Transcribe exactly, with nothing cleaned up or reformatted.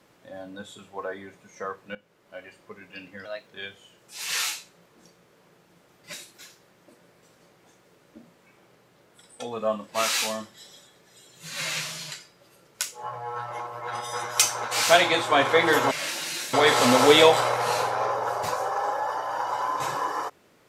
And this is what I use to sharpen it. I just put it in here like this. Pull it on the platform. It kind of gets my fingers away from the wheel.